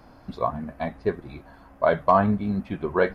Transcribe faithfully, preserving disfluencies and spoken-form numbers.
enzyme activity by binding to the